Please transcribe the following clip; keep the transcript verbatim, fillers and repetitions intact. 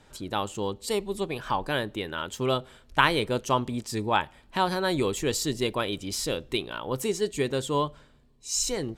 提到说这部作品好看的点啊，除了打野哥装逼之外，还有他那有趣的世界观以及设定啊。我自己是觉得说现